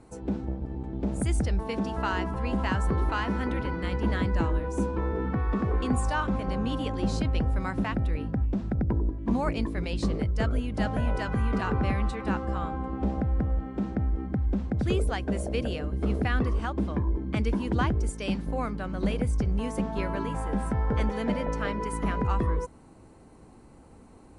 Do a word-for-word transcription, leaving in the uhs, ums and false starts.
System fifty-five, three thousand five hundred ninety-nine dollars. In stock and immediately shipping from our factory. More information at w w w dot behringer dot com. Please like this video if you found it helpful, and if you'd like to stay informed on the latest in music gear releases and limited time discount offers.